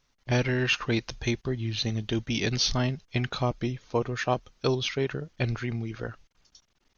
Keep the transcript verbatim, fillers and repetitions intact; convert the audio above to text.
Editors create the paper using Adobe InSign, InCopy, Photoshop, Illustrator, and Dreamweaver.